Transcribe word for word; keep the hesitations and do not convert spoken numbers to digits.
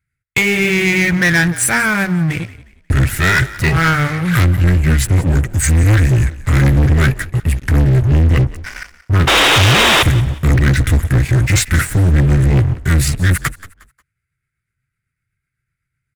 E melanzane. Perfetto. Wow. Anche io stavo vorrei I would like a problem moment. But one thing I'd like to talk about here just before we move on is we've